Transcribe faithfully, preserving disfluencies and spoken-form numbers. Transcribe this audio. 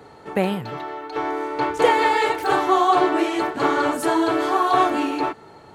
Band. Deck the hall with boughs of holly.